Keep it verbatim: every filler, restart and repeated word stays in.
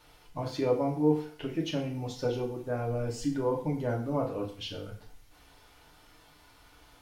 آسیابان گفت تو که چنین مستجاب الدعوه هستی دعا کن گندمت آرد بشود.